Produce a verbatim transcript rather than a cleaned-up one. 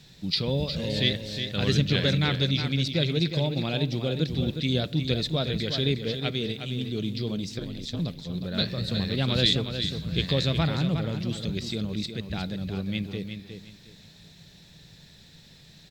Eh, sì, sì, ad esempio Bernardo dice mi dispiace per il Como ma la legge uguale per tutti, a tutte le squadre piacerebbe avere i migliori giovani stranieri. Sono d'accordo, Beh, insomma vediamo adesso che cosa faranno, però è giusto che siano rispettate naturalmente